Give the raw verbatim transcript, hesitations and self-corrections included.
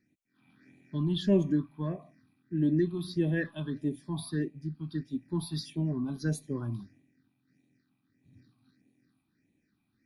En échange de quoi, le négocierait avec les Français d'hypothétiques concessions en Alsace-Lorraine.